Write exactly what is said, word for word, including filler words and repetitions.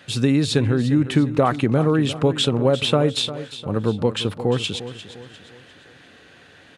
These in her YouTube documentaries, books, and websites. One of her books, of course, is